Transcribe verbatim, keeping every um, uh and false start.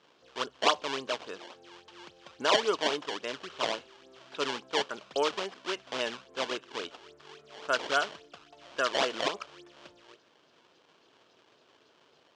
when opening the fist. Now you're going to identify certain important organs within the rib cage, such as the right lung,